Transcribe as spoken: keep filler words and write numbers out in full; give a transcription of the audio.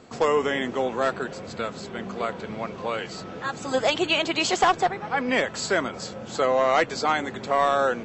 Clothing and gold records and stuff has been collected in one place. Absolutely. And can you introduce yourself to everybody? I'm Nick Simmons. So uh, I design the guitar and